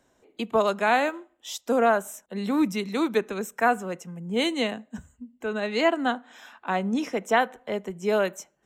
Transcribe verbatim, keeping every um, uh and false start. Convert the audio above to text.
И полагаем, что раз люди любят высказывать мнение, то, наверное, они хотят это делать